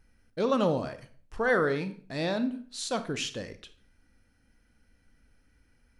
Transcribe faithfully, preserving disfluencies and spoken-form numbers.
Illinois, prairie and sucker state.